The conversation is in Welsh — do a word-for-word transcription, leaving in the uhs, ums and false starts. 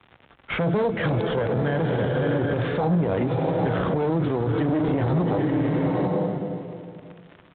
Rhyfel cartref Merthyr yw Bethaniaid y chwyldro diwydiannol.